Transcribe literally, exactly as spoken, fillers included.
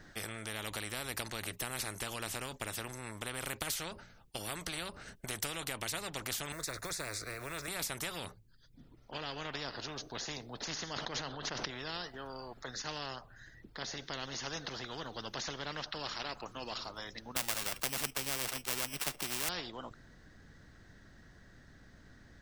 de la localidad de Campo de Quintana, Santiago Lázaro, para hacer un breve repaso o amplio de todo lo que ha pasado, porque son muchas cosas. Eh, buenos días, Santiago. Hola, buenos días, Jesús. Pues sí, muchísimas cosas, mucha actividad. Yo pensaba casi para mis adentros, digo, bueno, cuando pase el verano esto bajará. Pues no baja de ninguna manera. Estamos empeñados en que haya mucha actividad y bueno...